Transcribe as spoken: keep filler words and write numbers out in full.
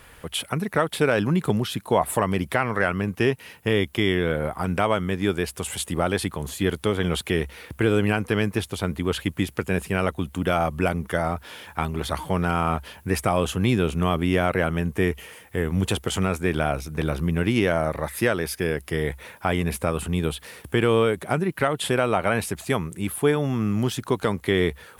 Andraé Crouch era el único músico afroamericano realmente eh, que andaba en medio de estos festivales y conciertos en los que predominantemente estos antiguos hippies pertenecían a la cultura blanca anglosajona de Estados Unidos. No había realmente eh, muchas personas de las, de las minorías raciales que, que hay en Estados Unidos. Pero Andraé Crouch era la gran excepción y fue un músico que, aunque